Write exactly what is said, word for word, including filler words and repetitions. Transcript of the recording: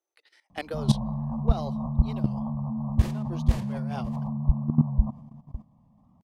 and goes, well, you know, the numbers don't bear out.